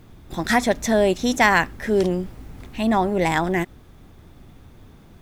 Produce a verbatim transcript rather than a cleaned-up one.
ของค่าชดเชยที่จะคืนให้น้องอยู่แล้วนะ